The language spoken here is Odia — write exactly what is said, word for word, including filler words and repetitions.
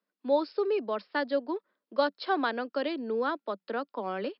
ମୌସୁମୀ ବର୍ଷା ଯୋଗୁଁ ଗଛମାନଙ୍କରେ ନୂଆ ପତ୍ର କଅଁଳେ